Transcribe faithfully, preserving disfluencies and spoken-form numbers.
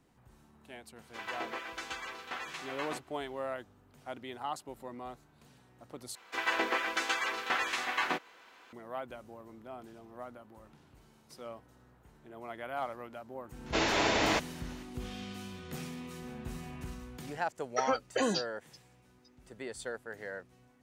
cancer if they had gotten it. You know, there was a point where I had to be in hospital for a month. I put this. I'm going to ride that board when I'm done. You know, I'm going to ride that board. So, you know, when I got out, I rode that board. You have to want to surf to be a surfer here.